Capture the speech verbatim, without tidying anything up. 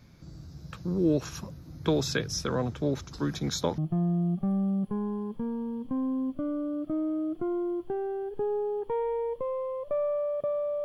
dwarf Dorsets. They're on a dwarfed rooting stock.